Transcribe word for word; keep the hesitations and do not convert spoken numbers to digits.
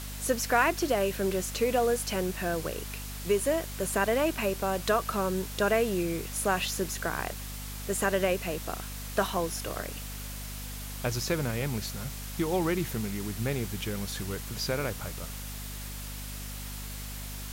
Subscribe today from just two dollars ten per week. Visit the saturday paper dot com dot a u slash subscribe. The Saturday Paper, the whole story. As a seven a m listener, you're already familiar with many of the journalists who work for the Saturday Paper.